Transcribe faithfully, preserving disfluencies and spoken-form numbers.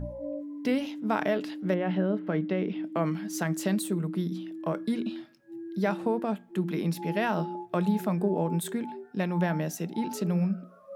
Det var alt, hvad jeg havde for i dag om sankthanspsykologi og ild. Jeg håber, du blev inspireret, og lige for en god ordens skyld, lad nu være med at sætte ild til nogen